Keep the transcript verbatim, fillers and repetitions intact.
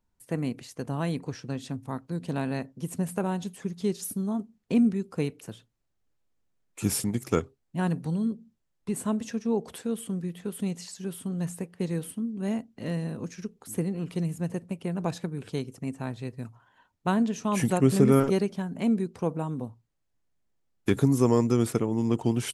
istemeyip işte daha iyi koşullar için farklı ülkelere gitmesi de bence Türkiye açısından en büyük kayıptır. Kesinlikle. Yani bunun bir, sen bir çocuğu okutuyorsun, büyütüyorsun, yetiştiriyorsun, meslek veriyorsun ve e, o çocuk senin ülkene hizmet etmek yerine başka bir ülkeye gitmeyi tercih ediyor. Bence şu an Çünkü düzeltmemiz mesela gereken en büyük problem bu. yakın zamanda mesela onunla konuştum.